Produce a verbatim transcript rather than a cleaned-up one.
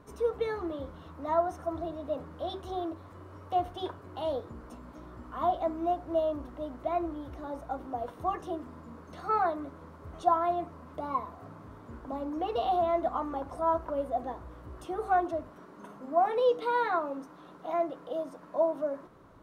To build me. That was completed in eighteen fifty-eight. I am nicknamed Big Ben because of my fourteen ton giant bell. My minute hand on my clock weighs about two hundred twenty pounds and is over